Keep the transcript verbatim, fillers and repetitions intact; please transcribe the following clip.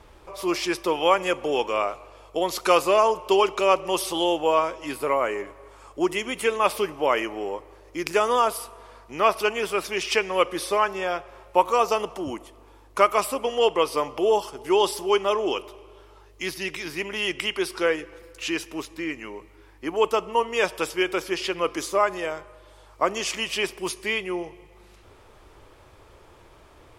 существования Бога. Он сказал только одно слово «Израиль». Удивительна судьба его. И для нас на странице Священного Писания показан путь, как особым образом Бог вел свой народ из земли египетской через пустыню. И вот одно место Священного Писания, они шли через пустыню,